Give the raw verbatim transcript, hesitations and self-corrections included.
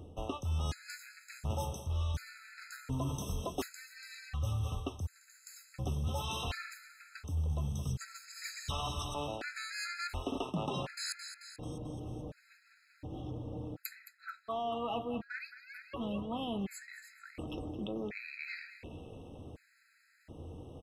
Hello, everybody. I'm Lynn.